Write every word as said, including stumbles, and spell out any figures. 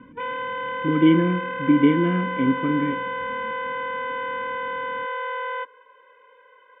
Modena, Biddella, and Conrad.